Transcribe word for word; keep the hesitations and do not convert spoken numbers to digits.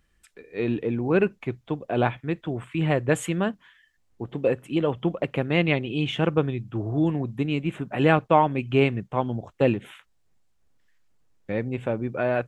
ال الورك بتبقى لحمته فيها دسمة، وتبقى تقيلة، وتبقى كمان يعني ايه شاربة من الدهون والدنيا دي، فيبقى ليها طعم جامد، طعم مختلف. فاهمني؟ فبيبقى